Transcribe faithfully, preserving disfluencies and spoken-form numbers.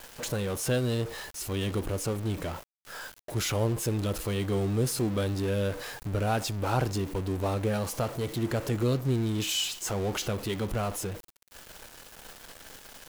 oceny swojego pracownika. Kuszącym dla Twojego umysłu będzie brać bardziej pod uwagę ostatnie kilka tygodni niż całokształt jego pracy.